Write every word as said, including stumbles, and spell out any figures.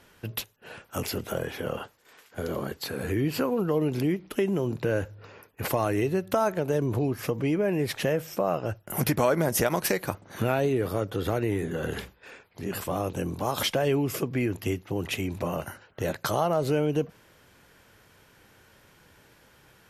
Also da ist ja, ja jetzt Häuser und da sind Leute drin und äh, ich fahre jeden Tag an diesem Haus vorbei, wenn ich ins Geschäft fahre. Und die Bäume haben Sie auch mal gesehen? Nein, das habe ich... Äh, ich fahre an dem Bachsteinhaus vorbei und dort wohnt scheinbar der Kahn, also wieder.